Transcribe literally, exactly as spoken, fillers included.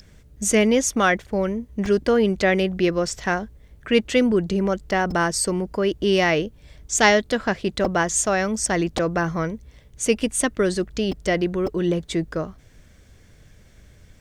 যেনে স্মাৰ্টফোন, দ্ৰুত ইণ্টাৰনেট ব্যৱস্থা, কৃত্ৰিম বুদ্ধিমত্তা বা চমুকৈ এ আই, স্বায়ত্তশাসিত বা স্বয়ংচালিত বাহন, চিকিৎসা প্ৰযুক্তি ইত্যাদিবোৰ উল্লেখযোগ্য।